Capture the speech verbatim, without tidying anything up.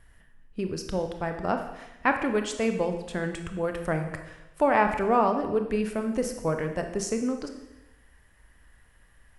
he was told by Bluff, after which they both turned toward Frank, for after all it would be from this quarter that the signal